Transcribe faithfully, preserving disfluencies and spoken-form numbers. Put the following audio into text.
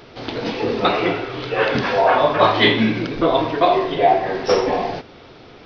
I'll fucking, I'll drop you.